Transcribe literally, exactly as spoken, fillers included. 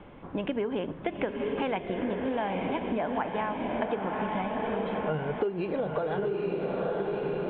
những cái biểu hiện tích cực hay là chỉ những cái lời nhắc nhở ngoại giao ở chừng mực như thế? À, tôi nghĩ là có lẽ